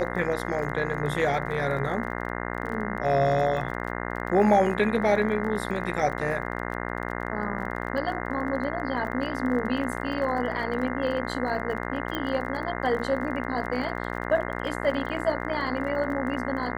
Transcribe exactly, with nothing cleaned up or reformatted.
बहुत famous mountain है, मुझे याद नहीं आ रहा नाम। आ, वो माउंटेन के बारे में भी उसमें दिखाते हैं। हाँ, मतलब हाँ, मुझे ना जापानीज मूवीज की और एनिमे की यही अच्छी बात लगती है कि ये अपना ना कल्चर भी दिखाते हैं, बट इस तरीके से अपने एनिमे और मूवीज बनाते